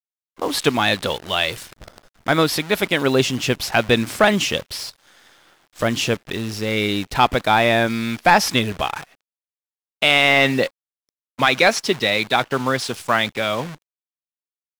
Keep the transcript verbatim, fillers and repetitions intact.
most of my adult life. My most significant relationships have been friendships. Friendship is a topic I am fascinated by. And my guest today, Doctor Marissa Franco,